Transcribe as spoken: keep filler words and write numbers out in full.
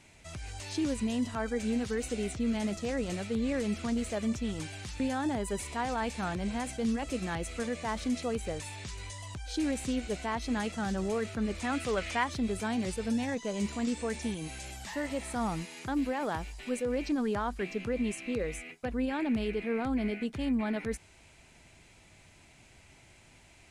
She was named Harvard University's Humanitarian of the Year in twenty seventeen. Rihanna is a style icon and has been recognized for her fashion choices. She received the Fashion Icon Award from the Council of Fashion Designers of America in twenty fourteen. Her hit song, Umbrella, was originally offered to Britney Spears, but Rihanna made it her own and it became one of her